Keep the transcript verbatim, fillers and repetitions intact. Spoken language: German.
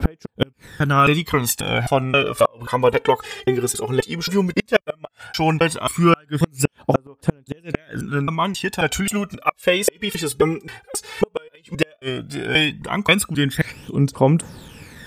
Patreon-Kanal die Kunst äh, von äh, Kammer Deadlock. Ingris ist auch ein Interview mit Interview schon als für also sehr, sehr, sehr Mann hier natürlich Minuten Upface, Babyfish ist bei eigentlich der, äh, der, der ganz gut den Fest und kommt